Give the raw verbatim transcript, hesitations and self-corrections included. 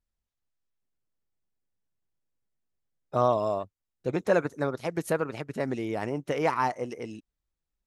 اه اه. طب انت لما بت- لما بتحب تسافر بتحب تعمل ايه؟ يعني انت ايه ع...